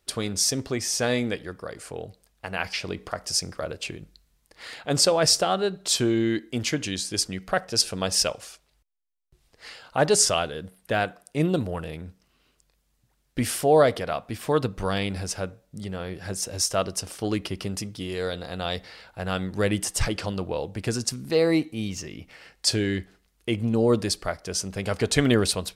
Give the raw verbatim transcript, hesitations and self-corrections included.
between simply saying that you're grateful and actually practicing gratitude. And so I started to introduce this new practice for myself. I decided that in the morning, before I get up, before the brain has had, you know, has, has started to fully kick into gear and, and I and I'm ready to take on the world, because it's very easy to ignore this practice and think I've got too many responsibilities.